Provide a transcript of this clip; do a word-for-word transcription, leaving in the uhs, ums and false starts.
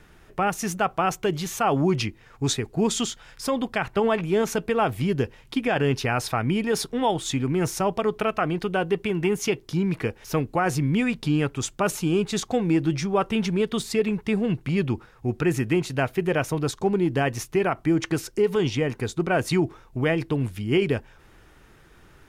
Passes da pasta de saúde. Os recursos são do cartão Aliança pela Vida, que garante às famílias um auxílio mensal para o tratamento da dependência química. São quase mil e quinhentos pacientes com medo de o atendimento ser interrompido. O presidente da Federação das Comunidades Terapêuticas Evangélicas do Brasil, Wellington Vieira,